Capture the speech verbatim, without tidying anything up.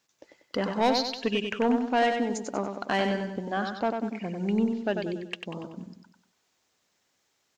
Der Rost für die Turmfalken ist auf einen benachbarten Kamin verlegt worden.